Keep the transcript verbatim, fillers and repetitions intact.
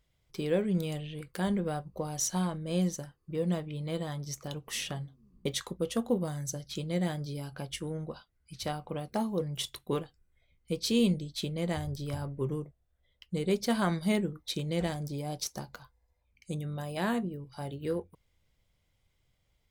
bateire orunyiriri kandi babikwasa aha meeza byona biine erangi zitarikushushana. Ekikopo ky'okubanza kiine erangi ya kacungwa, ekyakurataho nikitukura, ekindi kiine erangi ya bururu, reero ekyaha muheru kiine erangi ya kitaka. Enyuma yaabyo hariyo